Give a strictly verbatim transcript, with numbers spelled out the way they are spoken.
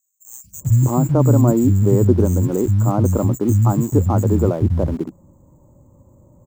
ഭാഷാപരമായി വേദഗ്രന്ഥങ്ങളെ കാലക്രമത്തിൽ അഞ്ച് അടരുകളായി തരംതിരിക്കും.